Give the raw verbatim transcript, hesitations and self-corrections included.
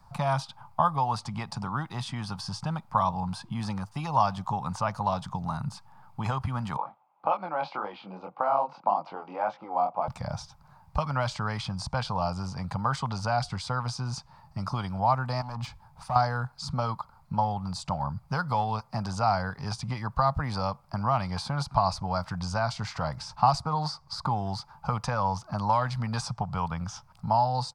podcast, our goal is to get to the root issues of systemic problems using a theological and psychological lens. We hope you enjoy. Putman Restoration is a proud sponsor of the Asking Why podcast. Putman Restoration specializes in commercial disaster services, including water damage, fire, smoke, mold, and storm. Their goal and desire is to get your properties up and running as soon as possible after disaster strikes. Hospitals, schools, hotels, and large municipal buildings, malls,